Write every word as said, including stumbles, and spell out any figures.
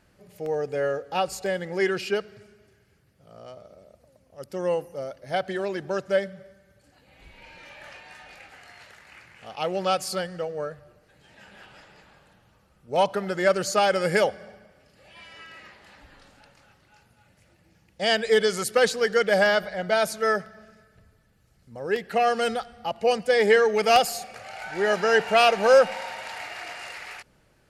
for their outstanding leadership. Uh, Arturo, uh, happy early birthday. Uh, I will not sing, don't worry. Welcome to the other side of the hill. And it is especially good to have Ambassador Marie Carmen Aponte here with us. We are very proud of her.